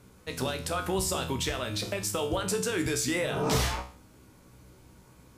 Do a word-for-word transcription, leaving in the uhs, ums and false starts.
Lake Type four Cycle Challenge. It's the one to do this year.